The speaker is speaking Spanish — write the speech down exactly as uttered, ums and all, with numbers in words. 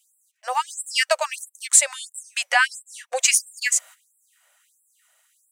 Nos vamos inmediato con nuestra próxima invitada. Muchísimas gracias.